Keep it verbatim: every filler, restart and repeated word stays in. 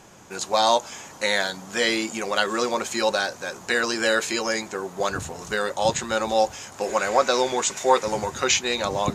as well. And they, you know, when I really want to feel that, that barely there feeling, they're wonderful. Very ultra minimal. But when I want that little more support, that little more cushioning, along